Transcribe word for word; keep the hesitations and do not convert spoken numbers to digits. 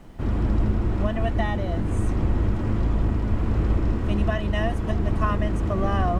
Wonder what that is. If anybody knows, put in the comments below.